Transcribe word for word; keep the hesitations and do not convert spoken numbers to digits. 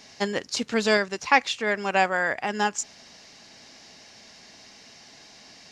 and to preserve the texture and whatever. And that's